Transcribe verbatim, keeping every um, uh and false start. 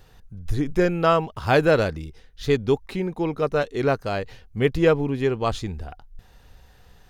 ধৃতের নাম হায়দার আলী। সে দক্ষিণ কলকাতা এলাকায় মেটিয়াবুরুজের বাসিন্দা